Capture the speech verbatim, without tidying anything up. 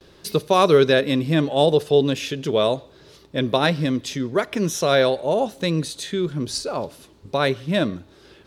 the Father, that in him all the fullness should dwell, and by him to reconcile all things to himself, by him